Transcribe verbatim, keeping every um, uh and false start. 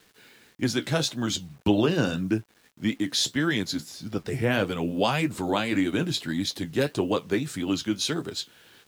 is that customers blend the experiences that they have in a wide variety of industries to get to what they feel is good service.